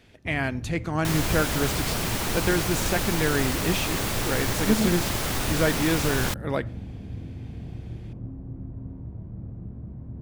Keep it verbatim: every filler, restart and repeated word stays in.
and take on new characteristics, that there's this secondary issue, right? It's like mm-hmm. as soon as these ideas are, are like